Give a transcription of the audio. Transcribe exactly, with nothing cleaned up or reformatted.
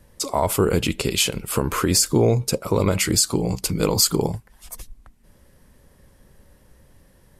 offer education from preschool to elementary school to middle school.